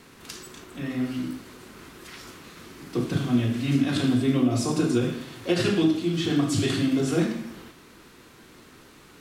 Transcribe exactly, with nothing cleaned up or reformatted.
טוב, תכף אני אדגים איך הם הבינו לעשות את זה. איך הם בודקים שהם מצליחים בזה?